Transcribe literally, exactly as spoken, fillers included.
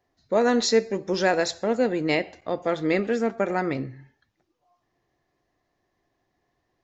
Poden ser proposades pel Gabinet o pels membres del Parlament.